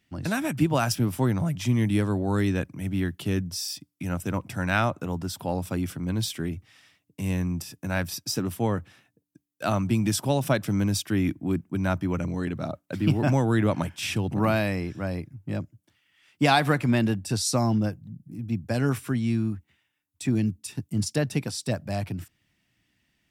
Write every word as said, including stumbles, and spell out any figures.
And I've had people ask me before, you know, like, Junior, do you ever worry that maybe your kids, you know, if they don't turn out, it'll disqualify you from ministry? And and I've said before, um, being disqualified from ministry would, would not be what I'm worried about. I'd be yeah. more worried about my children. Right, right. Yep. Yeah, I've recommended to some that it'd be better for you to in, instead take a step back and